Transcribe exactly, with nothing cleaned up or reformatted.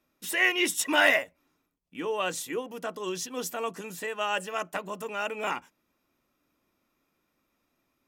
不正にしちまえ。要は塩豚と牛の下の燻製は味わったことがあるが、